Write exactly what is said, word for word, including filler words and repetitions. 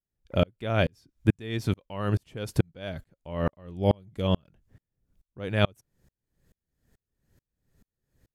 Uh, guys, the days of arms, chest, and back are, are long gone. Right now, it's